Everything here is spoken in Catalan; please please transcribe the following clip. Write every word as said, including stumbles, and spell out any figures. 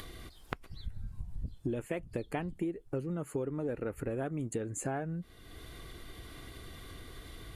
L'efecte Cantir és una forma de refredar mitjançant